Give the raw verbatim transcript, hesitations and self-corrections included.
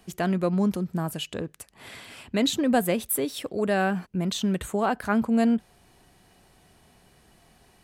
sich dann über Mund und Nase stülpt. Menschen über sechzig oder Menschen mit Vorerkrankungen